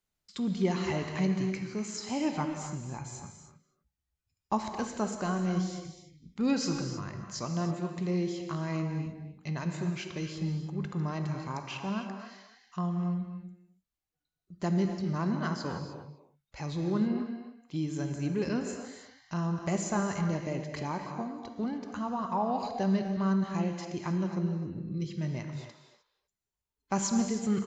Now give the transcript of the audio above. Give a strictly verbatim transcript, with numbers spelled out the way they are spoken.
du dir halt ein dickeres Fell wachsen lassen. Oft ist das gar nicht böse gemeint, sondern wirklich ein, in Anführungsstrichen, gut gemeinter Ratschlag, ähm, damit man, also Person, die sensibel ist, äh, besser in der Welt klarkommt und aber auch, damit man halt die anderen nicht mehr nervt. Was mit diesen